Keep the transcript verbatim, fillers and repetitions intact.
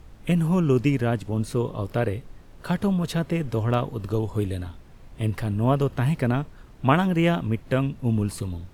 ᱮᱱᱦᱚᱸ ᱞᱳᱫᱤ ᱨᱟᱡᱽᱵᱚᱝᱥᱚ ᱟᱣᱛᱟᱨᱮ ᱠᱷᱟᱴᱚ ᱢᱟᱪᱷᱟᱛᱮ ᱫᱚᱦᱲᱟ ᱩᱫᱽᱜᱟᱹᱣ ᱦᱩᱭ ᱞᱮᱱᱟ, ᱮᱱᱠᱷᱟᱱ ᱱᱚᱣᱟ ᱫᱚ ᱛᱟᱦᱮᱸ ᱠᱟᱱᱟ ᱢᱟᱲᱟᱝ ᱨᱮᱭᱟᱜ ᱢᱤᱫᱴᱟᱝ ᱩᱢᱩᱞ ᱥᱩᱢᱩᱝ ᱾